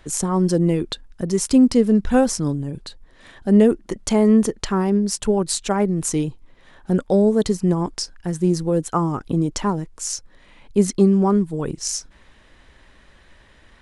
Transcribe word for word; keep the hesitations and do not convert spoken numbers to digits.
It sounds a note, a distinctive and personal note, a note that tends at times towards stridency, and all that is not, as these words are in italics, is in one voice.